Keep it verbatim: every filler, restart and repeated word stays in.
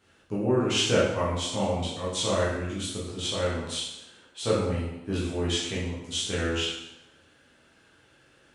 The warder's step on the stones outside reduced them to silence. Suddenly, his voice came up the stairs.